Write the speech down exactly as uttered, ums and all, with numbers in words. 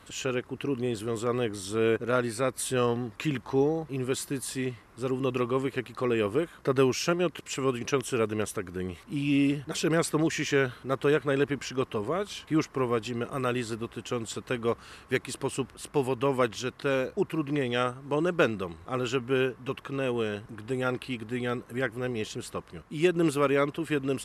szereg utrudnień związanych z realizacją kilku inwestycji zarówno drogowych, jak i kolejowych. Tadeusz Szemiot, przewodniczący Rady Miasta Gdyni. I nasze miasto musi się na to jak najlepiej przygotować. Już prowadzimy analizy dotyczące tego, w jaki sposób spowodować, że te utrudnienia, bo one będą, ale żeby dotknęły gdynianki i gdynian jak w najmniejszym stopniu. I jednym z wariantów, jednym z